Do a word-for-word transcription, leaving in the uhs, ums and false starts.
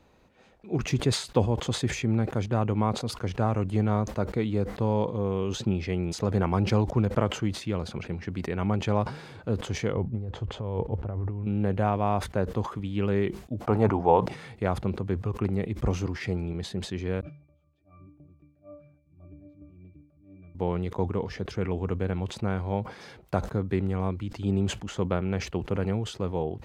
Určitě z toho, co si všimne každá domácnost, každá rodina, tak je to uh, snížení slevy na manželku nepracující, ale samozřejmě může být i na manžela, což je něco, co opravdu nedává v této chvíli úplně důvod. Já v tomto bych byl klidně i pro zrušení. Myslím si, že nebo někoho, kdo ošetřuje dlouhodobě nemocného, tak by měla být jiným způsobem než touto daňovou slevou.